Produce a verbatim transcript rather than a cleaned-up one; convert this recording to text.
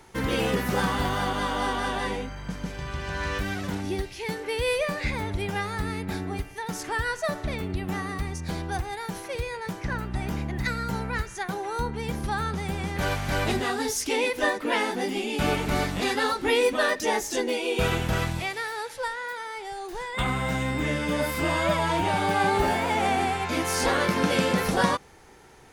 Big fly. You can be a heavy ride with those clouds up in your eyes, but I feel a calling and I will rise, I won't be falling. And I'll escape the gravity, and I'll breathe my destiny, and I'll fly away. I will fly away. It's time for me to fly.